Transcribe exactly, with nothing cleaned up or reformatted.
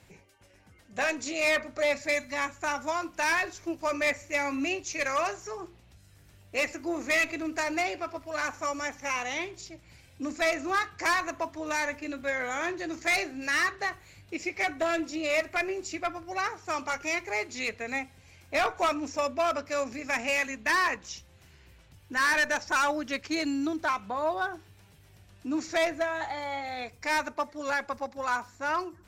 Dando dinheiro pro prefeito gastar à vontade com comercial mentiroso. Esse governo que não tá nem para a população mais carente, não fez uma casa popular aqui no Uberlândia, não fez nada e fica dando dinheiro para mentir para a população, para quem acredita, né? Eu, como não sou boba, que eu vivo a realidade, na área da saúde aqui não tá boa, não fez a é, casa popular para a população,